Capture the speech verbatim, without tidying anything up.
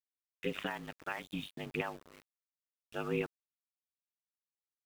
специально праздничный для ужина.